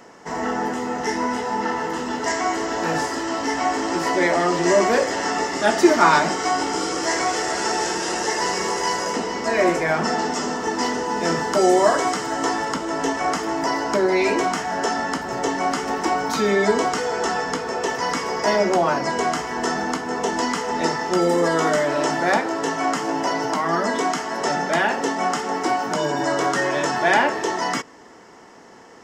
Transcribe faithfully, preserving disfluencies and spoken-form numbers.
Let's sway our arms a little bit. Not too high. There you go. And four, three, two, and one. And forward and back. Arms and back. Forward and back.